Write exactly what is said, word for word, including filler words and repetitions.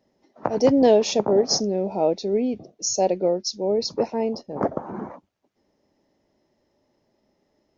"I didn't know shepherds knew how to read," said a guard's voice behind him.